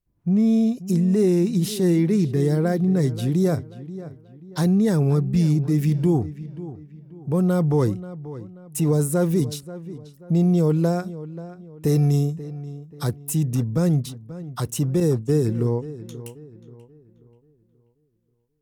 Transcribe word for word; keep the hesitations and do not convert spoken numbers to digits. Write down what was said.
Ní ilé iṣẹ́ eré ìdárayá ní Nàìjíríà, a ní àwọn bíi Davido, Burna Boy, Tiwa Savage, Niniola, Tenny àti D'banj àti bẹ́ẹ̀ bẹ́ẹ̀ lọ.